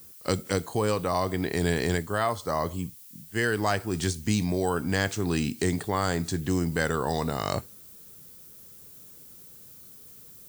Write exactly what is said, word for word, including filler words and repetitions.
a, a quail dog and, and, a, and a grouse dog, he very likely just be more naturally inclined to doing better on uh